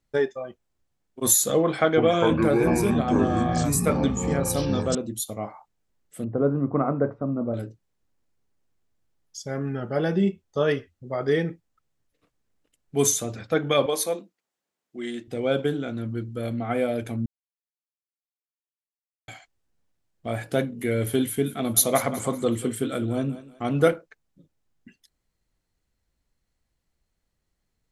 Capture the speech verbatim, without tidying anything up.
ازاي طيب؟ بص، اول حاجه بقى انت هتنزل على هستخدم فيها سمنه بلدي بصراحه. فانت لازم يكون عندك سمنه بلدي. سمنة بلدي، طيب وبعدين؟ بص، هتحتاج بقى بصل وتوابل. انا بيبقى معايا كم. هحتاج فلفل. انا انا بصراحه بصراحة بفضل بفضل الفلفل فلفل الوان. الوان. عندك؟